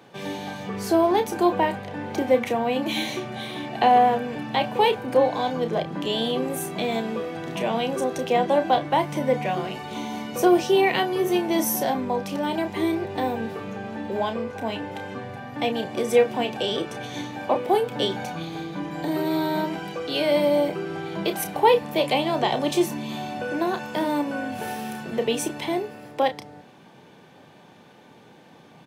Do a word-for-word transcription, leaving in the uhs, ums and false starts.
So let's go back to the drawing. um, I quite go on with like games and drawings altogether, but back to the drawing. So here I'm using this uh, multi-liner pen, um, one point, I mean zero point eight or zero point eight. Um, yeah, it's quite thick, I know that, which is not um, the basic pen, but